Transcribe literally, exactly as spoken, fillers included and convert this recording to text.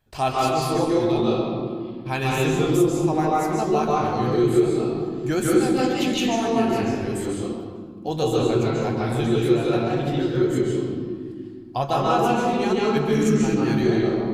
tartışması yoktu da. Hani sırtımız falan kısmına bakmıyor, görüyorsun. Göğsünden iki kişi falan görüyorsun. O da zaten çok gözü gösterden iki kişi görüyorsun. Adamlar dünyanın öbür ucundan görüyor.